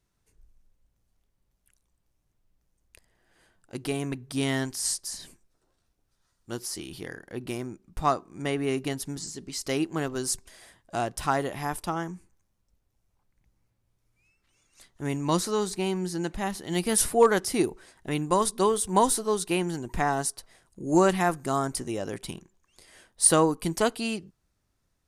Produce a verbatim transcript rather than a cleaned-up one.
A game against, let's see here, a game maybe against Mississippi State when it was uh, tied at halftime. I mean, most of those games in the past, and against Florida too. I mean, most those most of those games in the past would have gone to the other team. So Kentucky